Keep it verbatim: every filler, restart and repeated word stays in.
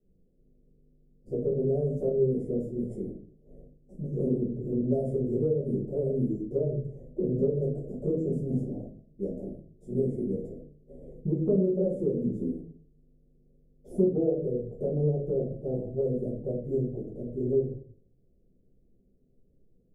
Запоминаем самые еще случаи. В нашей деревне крайний дом, домик, крышу снесло ветром, сильнейший ветер. Никто не просил идти. В субботу кто молоток, кто гвоздь, кто пилку, кто пилу.